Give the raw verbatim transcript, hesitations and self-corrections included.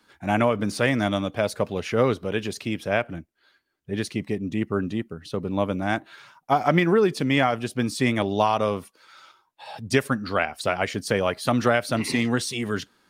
And I know I've been saying that on the past couple of shows, but it just keeps happening. They just keep getting deeper and deeper. So I've been loving that. I, I mean, really, to me, I've just been seeing a lot of different drafts. I, I should say, like some drafts I'm seeing receivers